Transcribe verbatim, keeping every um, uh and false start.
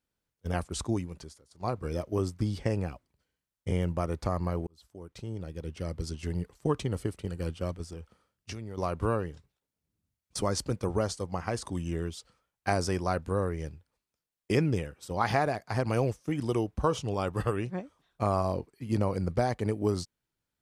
And after school, you went to Stetson Library. That was the hangout. And by the time I was fourteen, I got a job as a junior. fourteen or fifteen, I got a job as a junior librarian. So I spent the rest of my high school years as a librarian in there. So I had I had my own free little personal library, right. uh, you know, in the back, and it was